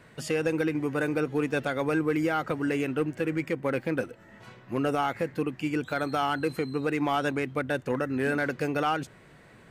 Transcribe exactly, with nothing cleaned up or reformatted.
சேதங்களின் விவரங்கள் குறித்த தகவல் வெளியாகவில்லை என்றும் தெரிவிக்கப்படுகின்றது. முன்னதாக துருக்கியில் கடந்த ஆண்டு பிப்ரவரி மாதம் ஏற்பட்ட தொடர் நிலநடுக்கங்களால்